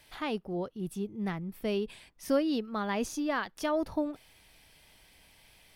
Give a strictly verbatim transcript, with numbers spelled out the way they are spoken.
泰国以及南非，所以马来西亚交通